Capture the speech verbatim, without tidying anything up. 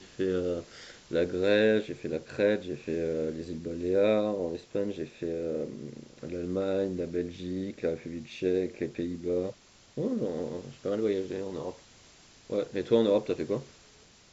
fait euh, la Grèce, j'ai fait la Crète, j'ai fait euh, les îles Baléares. En Espagne, j'ai fait euh, l'Allemagne, la Belgique, la République tchèque, les Pays-Bas. Ouais, non, j'ai pas mal voyagé en Europe. Ouais, et toi en Europe, t'as fait quoi?